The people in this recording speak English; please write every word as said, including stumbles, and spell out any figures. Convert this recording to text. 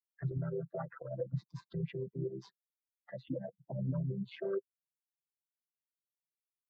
As a matter of fact, however, this distinction is, as yet, by no means sure.